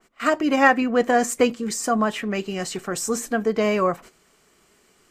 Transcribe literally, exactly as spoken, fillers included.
Happy to have you with us. Thank you so much for making us your first listen of the day or